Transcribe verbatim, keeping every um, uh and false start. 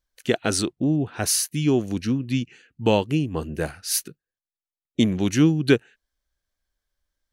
که از او هستی و وجودی باقی مانده است. این وجود